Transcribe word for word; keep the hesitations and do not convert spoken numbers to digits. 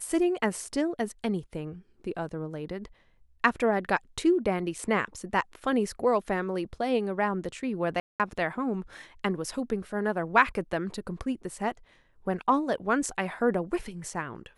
Sitting as still as anything, the other related, after I'd got two dandy snaps at that funny squirrel family playing around the tree where they have their home, and was hoping for another whack at them to complete the set, when all at once I heard a whiffing sound